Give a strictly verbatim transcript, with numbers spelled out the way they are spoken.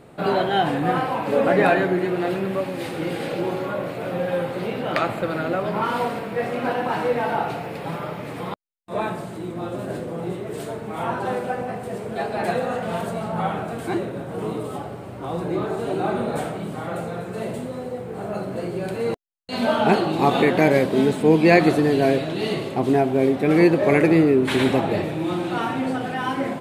आगे आगे वीडियो बना लेंगे बाबू, बात से बना ला ऑपरेटर है तो ये सो गया, किसी ने जाए अपने आप गाड़ी चल गई तो पलट गई, उसी में दब गया।